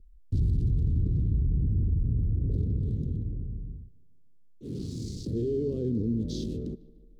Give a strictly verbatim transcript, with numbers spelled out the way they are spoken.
平和への道。